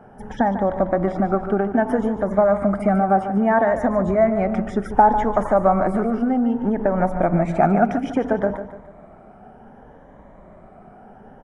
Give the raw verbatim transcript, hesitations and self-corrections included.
sprzętu ortopedycznego, który na co dzień pozwala funkcjonować w miarę samodzielnie czy przy wsparciu osobom z różnymi niepełnosprawnościami. Oczywiście to dotyczy